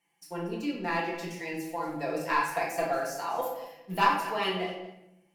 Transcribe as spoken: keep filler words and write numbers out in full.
When we do magic to transform those aspects of ourself, that's when